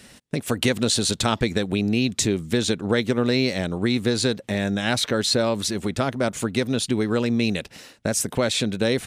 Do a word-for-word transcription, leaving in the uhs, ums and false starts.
I think forgiveness is a topic that we need to visit regularly and revisit and ask ourselves, if we talk about forgiveness, do we really mean it? That's the question today.